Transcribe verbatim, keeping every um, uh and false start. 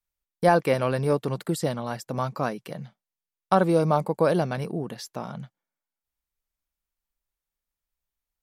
Jälkeen olen joutunut kyseenalaistamaan kaiken, arvioimaan koko elämäni uudestaan.